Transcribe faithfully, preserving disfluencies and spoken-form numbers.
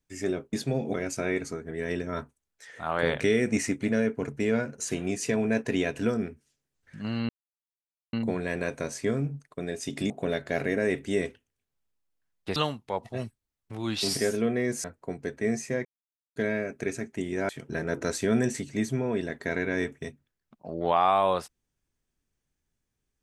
Dice lo mismo, voy a saber eso, mira, ahí le va. A ¿Con ver. qué disciplina deportiva se inicia una triatlón? mm, mm, ¿Con la natación, con el ciclismo, con la carrera de pie? ¿Qué es un papu? Uy. Un triatlón es una competencia que involucra tres actividades, la natación, el ciclismo y la carrera de pie. Wow.